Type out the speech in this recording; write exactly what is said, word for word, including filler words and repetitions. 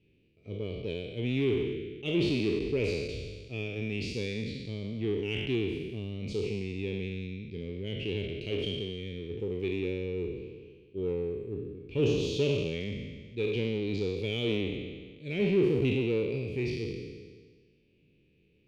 about that. I mean, you're, obviously you're present uh, in these things. Um, you're active on social media, meaning, you know, you actually have to type something in or record a video or, or post something that generally is of value. And I hear from people go, oh, Facebook,